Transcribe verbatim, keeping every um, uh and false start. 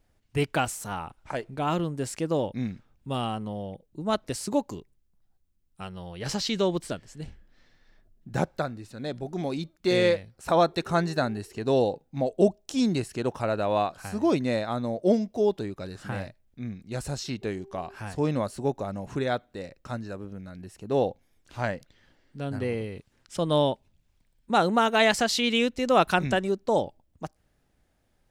でかさがあるんですけど、はい、うん、まああの馬ってすごくあの優しい動物なんですね。だったんですよね。僕も行って触って感じたんですけど、えー、もう大きいんですけど体はすごいね、はい、あの温厚というかですね、はい、うん、優しいというか、はい、そういうのはすごくあの触れ合って感じた部分なんですけど、はい、なんでそのまあ馬が優しい理由っていうのは簡単に言うと、うん、まあ、